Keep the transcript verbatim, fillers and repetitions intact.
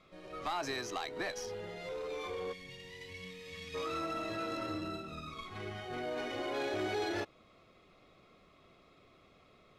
Vases like this.